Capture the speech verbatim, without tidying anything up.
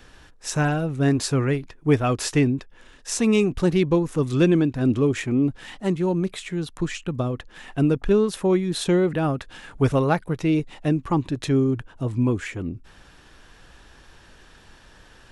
Salve and cerate without stint, singing plenty both of liniment and lotion, and your mixtures pushed about, and the pills for you served out, with alacrity and promptitude of motion.